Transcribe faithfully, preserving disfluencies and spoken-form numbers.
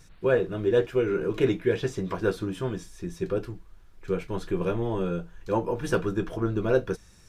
Ouais, non, mais là, tu vois, je- ok, les Q H S, c'est une partie de la solution, mais c'est c'est pas tout. Tu vois, je pense que vraiment. euh, Et en, en plus, ça pose des problèmes de malade parce